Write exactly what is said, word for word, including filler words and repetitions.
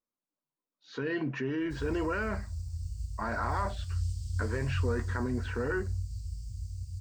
Seen Jeeves anywhere? I asked, eventually coming through.